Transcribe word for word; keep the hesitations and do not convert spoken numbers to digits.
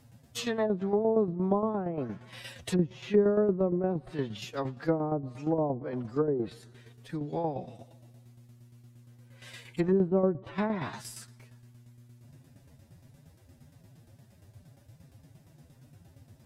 as well as mine, to share the message of God's love and grace to all. It is our task